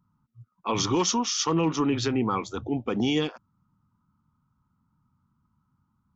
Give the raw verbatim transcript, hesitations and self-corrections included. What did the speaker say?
Els gossos són els únics animals de companyia.